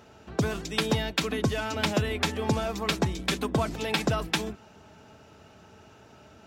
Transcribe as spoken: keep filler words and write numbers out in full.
ਫਿਰਦੀਆਂ ਕੁੜੇ ਜਾਣ ਹਰੇਕ ਜੋ ਮਹਿਫਲ ਦੀ ਕਿਤੋਂ ਪੱਟ ਲੈਂਗੀ ਦੱਸ ਤੂੰ